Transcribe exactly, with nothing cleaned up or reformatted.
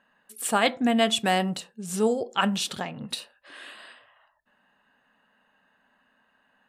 Zeitmanagement so anstrengend.